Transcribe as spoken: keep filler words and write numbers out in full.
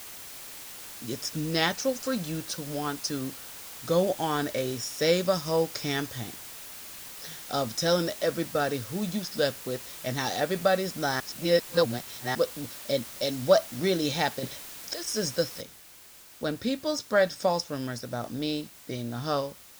it's natural for you to want to go on a save a hoe campaign of telling everybody who you slept with and how everybody's lives and and what really happened. This is the thing. When people spread false rumors about me being a hoe,